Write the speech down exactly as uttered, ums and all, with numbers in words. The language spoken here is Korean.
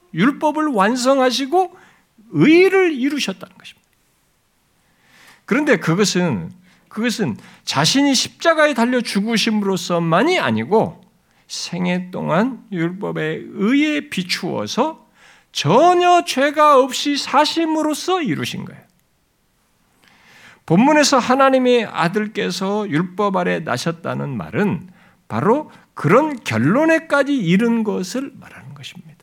율법을 완성하시고 의를 이루셨다는 것입니다. 그런데 그것은 그것은 자신이 십자가에 달려 죽으심으로써만이 아니고 생애 동안 율법에 의에 비추어서 전혀 죄가 없이 사심으로써 이루신 거예요. 본문에서 하나님의 아들께서 율법 아래 나셨다는 말은 바로 그런 결론에까지 이른 것을 말하는 것입니다.